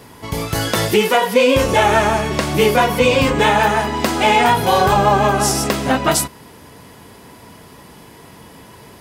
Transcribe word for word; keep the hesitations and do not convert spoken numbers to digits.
Viva a vida, viva a vida, é a voz da pastora.